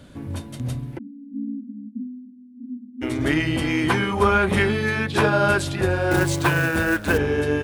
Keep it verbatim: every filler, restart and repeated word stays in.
Me, you were here just yesterday.